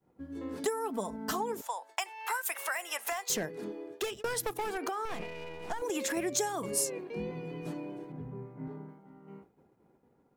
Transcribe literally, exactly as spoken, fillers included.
Durable, colorful, and perfect for any adventure. Get yours before they're gone. Only at Trader Joe's.